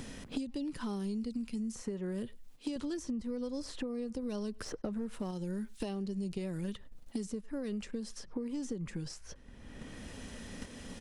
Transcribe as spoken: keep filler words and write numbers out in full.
He had been kind and considerate. He had listened to her little story of the relics of her father found in the garret, as if her interests were his interests.